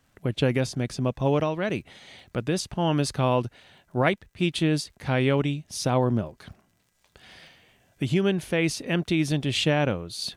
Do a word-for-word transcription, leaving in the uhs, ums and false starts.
which I guess makes him a poet already. But this poem is called Ripe Peaches, Coyote, Sour Milk. The human face empties into shadows.